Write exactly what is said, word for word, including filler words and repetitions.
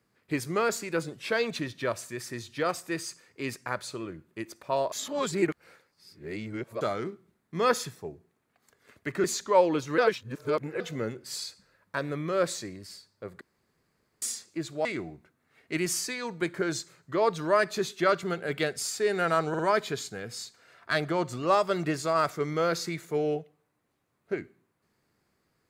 His mercy doesn't change his justice. His justice is absolute. It's part so merciful. Because this scroll has written the judgments and the mercies of God. This is why sealed. It is sealed because God's righteous judgment against sin and unrighteousness and God's love and desire for mercy for who?